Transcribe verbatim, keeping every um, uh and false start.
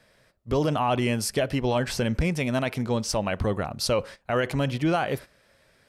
build an audience, get people interested in painting, and then I can go and sell my program. So I recommend you do that. If